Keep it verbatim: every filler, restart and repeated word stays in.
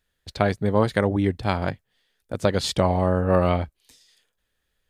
Tyson, they've always got a weird tie. That's like a star or a